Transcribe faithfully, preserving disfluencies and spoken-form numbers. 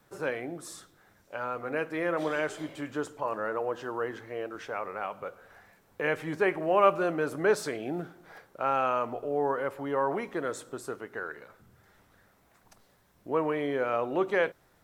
things, um, and at the end I'm going to ask you to just ponder. I don't want you to raise your hand or shout it out, but if you think one of them is missing, um, or if we are weak in a specific area. When we uh, look at